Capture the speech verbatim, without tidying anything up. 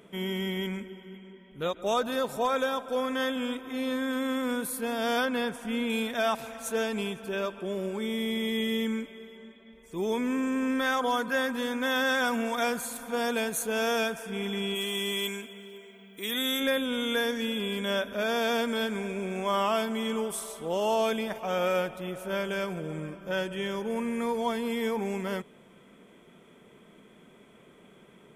لقد خلقنا الإنسان في أحسن تقويم ثم رددناه أسفل سافلين إلا الذين آمنوا وعملوا الصالحات فلهم أجر غير ممنون.